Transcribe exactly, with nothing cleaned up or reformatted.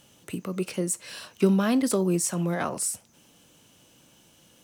people, because your mind is always somewhere else.